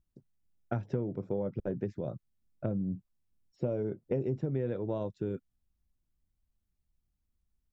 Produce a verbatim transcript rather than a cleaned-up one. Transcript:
at all before I played this one. Um, so it, it took me a little while to